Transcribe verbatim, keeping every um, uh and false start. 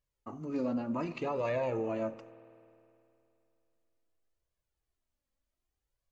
मुझे गाना है भाई, क्या गाया है वो आयत।